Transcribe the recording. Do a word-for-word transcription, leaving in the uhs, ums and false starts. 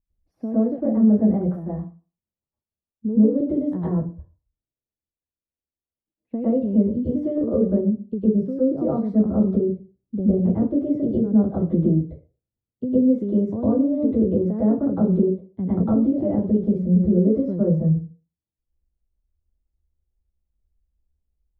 Search for Amazon Alexa. Move into this app. Right here, instead of open, if it shows the option of update, then the application is not up to date. In this case, all you need to do is tap on update and update your application to the latest version.